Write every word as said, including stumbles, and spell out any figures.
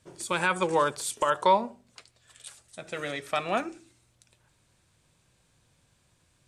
So I have the word sparkle. That's a really fun one.